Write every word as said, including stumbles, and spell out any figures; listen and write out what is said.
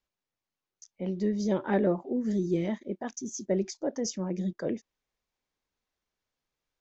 Elle devient alors ouvrière et participe à l'exploitation agricole.